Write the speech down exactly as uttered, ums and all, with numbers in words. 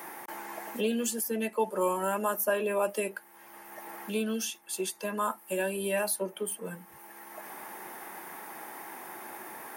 Linux izeneko programatzaile batek Linux sistema eragilea sortu zuen.